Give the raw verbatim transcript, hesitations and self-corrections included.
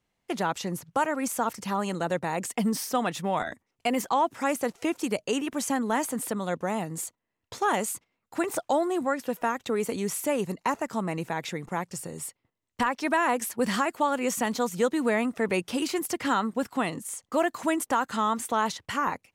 options, buttery soft Italian leather bags, and so much more. And is all priced at fifty to eighty percent less than similar brands. Plus, Quince only works with factories that use safe and ethical manufacturing practices. Pack your bags with high-quality essentials you'll be wearing for vacations to come with Quince. Go to quince.com slash pack